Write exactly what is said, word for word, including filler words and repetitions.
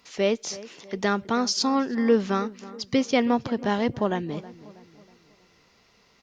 faite d'un pain sans levain spécialement préparé pour la messe.